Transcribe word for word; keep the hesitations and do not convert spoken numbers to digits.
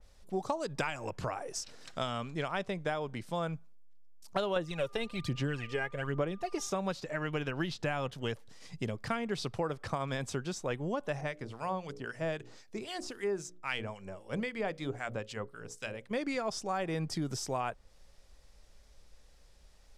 we'll call it dial a prize. Um, you know, I think that would be fun. Otherwise, you know, thank you to Jersey Jack and everybody. And thank you so much to everybody that reached out with, you know, kind or supportive comments or just like, what the heck is wrong with your head? The answer is, I don't know. And maybe I do have that Joker aesthetic. Maybe I'll slide into the slot